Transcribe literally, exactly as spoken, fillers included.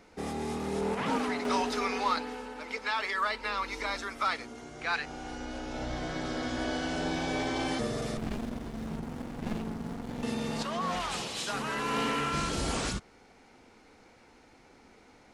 Three to goal, two and one. I'm getting out of here right now, and you guys are invited. Got it. So long, sucker.